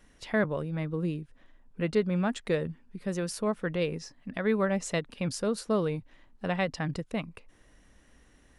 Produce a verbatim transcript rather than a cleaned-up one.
Terrible, you may believe, but it did me much good, because it was sore for days, and every word I said came so slowly that I had time to think.